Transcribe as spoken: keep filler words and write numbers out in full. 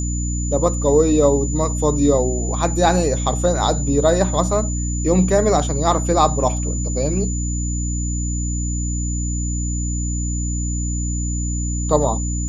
نبات قوية ودماغ فاضية، وحد يعني حرفيا قاعد بيريح مثلا يوم كامل عشان يعرف يلعب براحته، انت فاهمني؟ طبعا.